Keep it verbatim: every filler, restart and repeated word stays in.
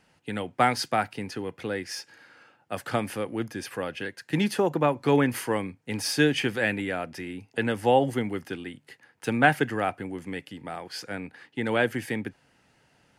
you know, bounce back into a place of comfort with this project. Can you talk about going from In Search of N E R D and evolving with The Leak to method rapping with Mickey Mouse and, you know, everything? But